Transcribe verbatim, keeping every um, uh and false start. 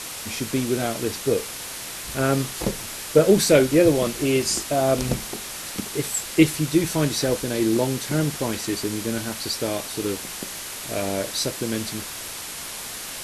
you should be without this book. Um, but also the other one is um, if if you do find yourself in a long-term crisis and you're going to have to start sort of uh, supplementing